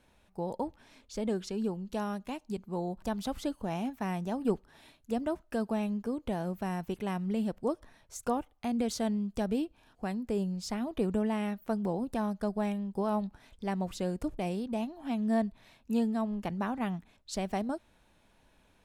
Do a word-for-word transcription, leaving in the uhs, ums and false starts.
của Úc sẽ được sử dụng cho các dịch vụ chăm sóc sức khỏe và giáo dục. Giám đốc Cơ quan Cứu trợ và Việc làm Liên Hợp Quốc Scott Anderson cho biết khoản tiền sáu triệu đô la phân bổ cho cơ quan của ông là một sự thúc đẩy đáng hoan nghênh, nhưng ông cảnh báo rằng sẽ phải mất